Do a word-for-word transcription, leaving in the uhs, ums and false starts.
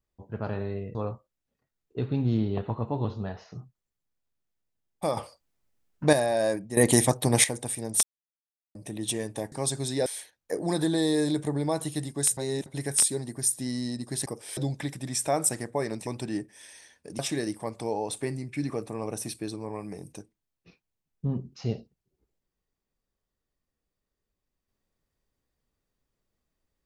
preparare solo. E quindi a poco a poco ho smesso. Ah, beh, direi che hai fatto una scelta finanziaria intelligente, cose così. Eh, Una delle, delle problematiche di queste applicazioni, di questi, di queste cose, ad un click di distanza, è che poi non ti conto di, di facile di quanto spendi in più di quanto non avresti speso normalmente. Mm, sì.